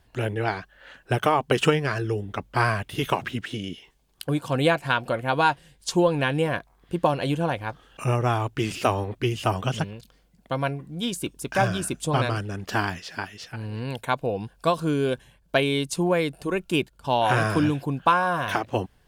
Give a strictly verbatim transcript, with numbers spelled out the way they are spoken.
เลยดีกว่าแล้วก็ไปช่วยงานลุงกับป้าที่เกาะพีพีอุ้ยขออนุญาตถามก่อนครับว่าช่วงนั้นเนี่ยพี่ปอนอายุเท่าไหร่ครับราวๆปีสองปีสองก็สักประมาณยี่สิบ สิบเก้า ยี่สิบช่วงนั้นประมาณนั้นใช่ๆๆอืมครับผมก็คือไปช่วยธุรกิจของคุณลุงคุณป้าครับผม